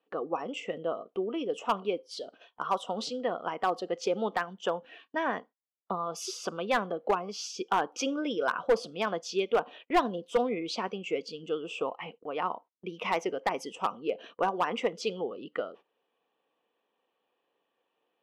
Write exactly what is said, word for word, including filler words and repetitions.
个完全的独立的创业者，然后重新的来到这个节目当中。那呃，是什么样的关系呃经历啦，或什么样的阶段，让你终于下定决心，就是说，哎，我要离开这个代职创业，我要完全进入一个